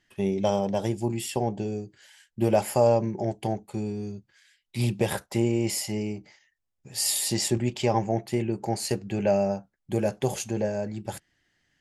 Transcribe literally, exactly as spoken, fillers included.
et la, la révolution de, de la femme en tant que liberté, c'est, c'est celui qui a inventé le concept de la, de la torche de la liberté.